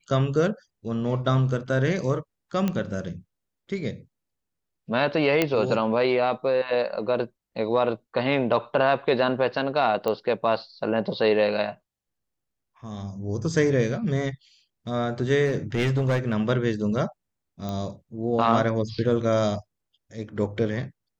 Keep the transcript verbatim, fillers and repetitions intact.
कम कर, वो note down करता रहे और कम करता रहे। ठीक है। मैं तो यही सोच रहा और हूँ भाई, आप अ, अगर एक बार कहीं डॉक्टर है आपके जान पहचान का तो उसके पास चलें तो सही रहेगा यार। हाँ, वो तो सही रहेगा। मैं अ, तुझे भेज दूंगा, एक नंबर भेज दूंगा। अ, वो हमारे हाँ। हॉस्पिटल का एक डॉक्टर है,